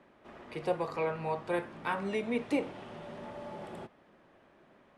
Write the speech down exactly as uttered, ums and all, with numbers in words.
Kita bakalan motret unlimited.